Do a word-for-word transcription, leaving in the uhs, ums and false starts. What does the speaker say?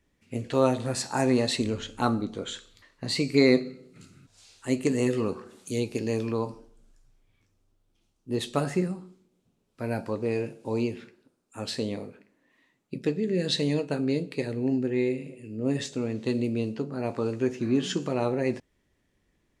en todas las áreas y los ámbitos. Así que hay que leerlo, y hay que leerlo despacio para poder oír al Señor. Y pedirle al Señor también que alumbre nuestro entendimiento para poder recibir su palabra y